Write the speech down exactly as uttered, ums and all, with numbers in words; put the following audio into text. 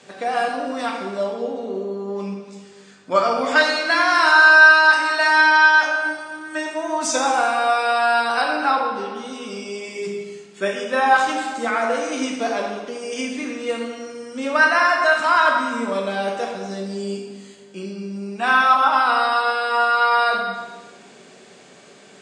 كانوا يحذرون وأوحينا إلى أم موسى أن أرضعيه فإذا خفت عليه فألقيه في اليم ولا تخافي ولا تحزني إنا